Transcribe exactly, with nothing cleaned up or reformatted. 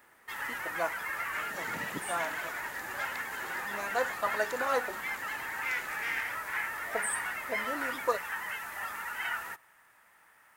ที่ผมอยากงานครับงานได้ทำอะไรก็ได้ผมผมผมไม่ลืมเปิด